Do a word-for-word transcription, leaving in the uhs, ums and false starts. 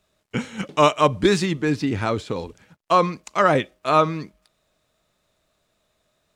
a, a busy, busy household. Um, all right. Um,